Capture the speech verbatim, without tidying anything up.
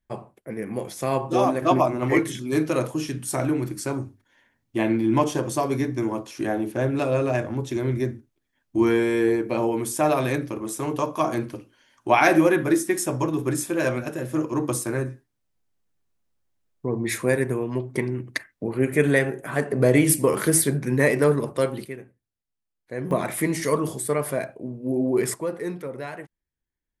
صعب يعني م- صعب بقول لا لك طبعا، انا ما قلتش ان الانتر هتخش تدوس عليهم وتكسبهم. يعني الماتش هيبقى صعب جدا وهتش يعني فاهم، لا لا لا هيبقى ماتش جميل جدا. وبقى هو مش سهل على انتر، بس انا متوقع انتر. وعادي وارد باريس تكسب برضه، في باريس فرقه من اتقل فرق اوروبا السنه دي. هو مش وارد، هو ممكن. وغير كده لعب- حد- باريس بقى خسرت نهائي دوري الابطال قبل كده، فاهم؟ هو عارفين الشعور الخساره ف و... وسكواد انتر ده عارف